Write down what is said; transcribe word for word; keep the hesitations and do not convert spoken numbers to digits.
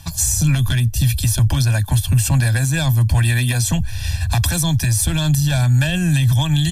Le collectif qui s'oppose à la construction des réserves pour l'irrigation a présenté ce lundi à Melle les grandes lignes